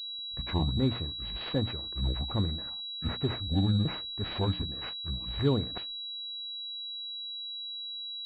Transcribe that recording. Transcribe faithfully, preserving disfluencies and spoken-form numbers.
Determination is essential in overcoming them. It's this willingness, decisiveness, and resilience